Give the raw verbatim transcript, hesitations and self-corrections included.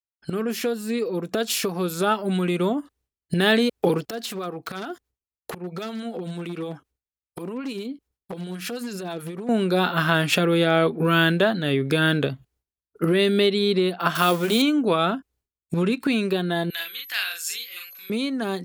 n'orushozi orutakishohoza omuriro nari orutakibaruka kurugamu omuriro oruri omu nshozi za Virunga aha nsharo ya Rwanda na Uganda. Rwemereire aha buringwa burikwingana na mitazi enkumi ina